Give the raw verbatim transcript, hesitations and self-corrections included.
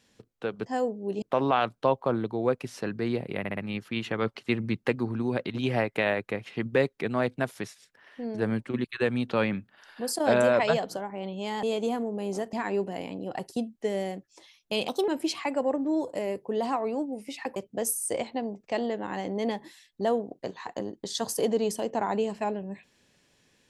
بت- هولي. بتطلع الطاقة اللي جواك السلبية. يعني في شباب كتير بيتجهوا لوها ليها ك... كشباك ان هو يتنفس، زي ما بتقولي كده، مي تايم. بص، هو دي أه بس. حقيقة بصراحة. يعني هي هي ليها مميزات ليها عيوبها يعني. وأكيد آه، يعني أكيد ما فيش حاجة برضو آه، كلها عيوب ومفيش حاجات. بس إحنا بنتكلم على إننا لو الح- الشخص قدر يسيطر عليها فعلا